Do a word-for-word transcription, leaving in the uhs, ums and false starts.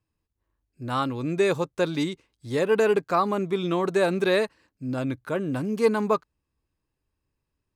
ನಾನ್ ಒಂದೇ ಹೊತ್ತಲ್ಲಿ ಎರಡೆರಡ್ ಕಾಮನ್ಬಿಲ್ಲ್ ನೋಡ್ದೆ ಅಂದ್ರೆ ನನ್ ಕಣ್ಣ್ ನಂಗೇ ನಂಬಕ್.